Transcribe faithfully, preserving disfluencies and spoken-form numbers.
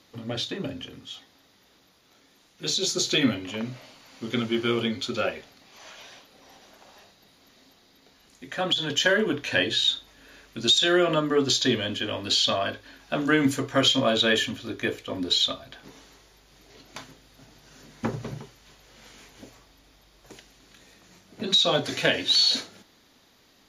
one of my steam engines. This is the steam engine we're going to be building today. It comes in a cherrywood case with the serial number of the steam engine on this side and room for personalisation for the gift on this side. Inside the case